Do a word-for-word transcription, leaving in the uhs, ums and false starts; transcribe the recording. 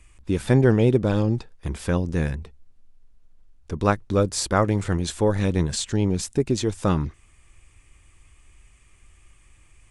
The offender made a bound and fell dead, the black blood spouting from his forehead in a stream as thick as your thumb.